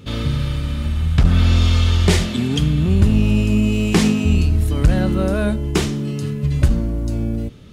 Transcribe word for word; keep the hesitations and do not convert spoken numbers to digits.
You and me forever.